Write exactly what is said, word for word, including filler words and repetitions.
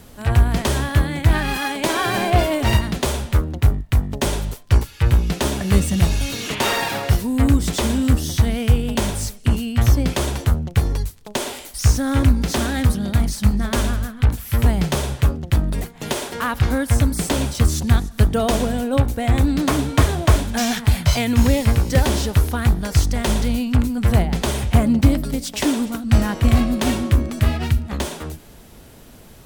Listen up. Who's to say it's easy? Sometimes life's not fair. I've heard some say just knock, the door will open. Uh, and when it does, you'll find love standing there. And if it's true, I'm knocking.